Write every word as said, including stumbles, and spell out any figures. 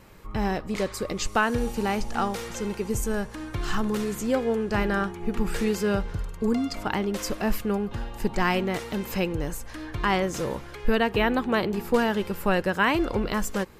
äh, wieder zu entspannen, vielleicht auch so eine gewisse Harmonisierung deiner Hypophyse und vor allen Dingen zur Öffnung für deine Empfängnis. Also, hör da gern nochmal in die vorherige Folge rein, um erstmal